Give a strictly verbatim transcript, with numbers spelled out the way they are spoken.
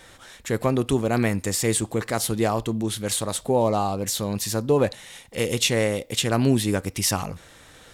Cioè quando tu veramente sei su quel cazzo di autobus verso la scuola, verso non si sa dove, e, e, c'è, e c'è la musica che ti salva.